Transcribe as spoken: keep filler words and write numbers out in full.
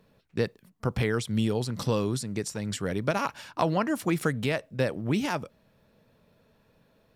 that prepares meals and clothes and gets things ready. But I, I wonder if we forget that we have